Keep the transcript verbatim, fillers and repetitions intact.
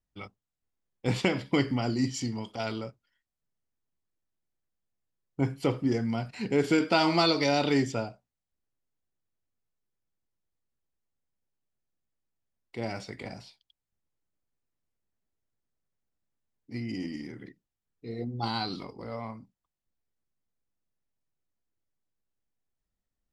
Ese es muy malísimo, Carlos. Eso es bien mal. Ese es tan malo que da risa. ¿Qué hace? ¿Qué hace? Y qué malo, weón.